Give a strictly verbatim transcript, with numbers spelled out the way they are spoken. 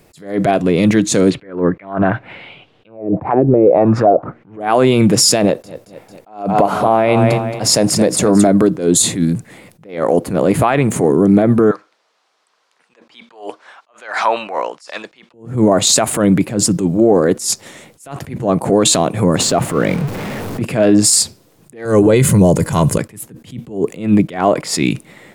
is very badly injured, so is Bail Organa. And Padme ends up rallying the Senate uh, behind a sentiment to remember those who they are ultimately fighting for. Remember the people of their homeworlds and the people who are suffering because of the war. It's it's not the people on Coruscant who are suffering because they're away from all the conflict. It's the people in the galaxy